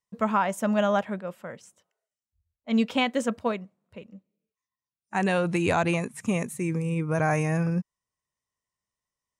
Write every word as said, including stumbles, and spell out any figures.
super high, so I'm going to let her go first. And you can't disappoint Peyton. I know the audience can't see me, but I am